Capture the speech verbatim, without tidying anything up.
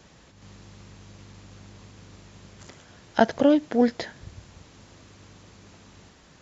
открой пульт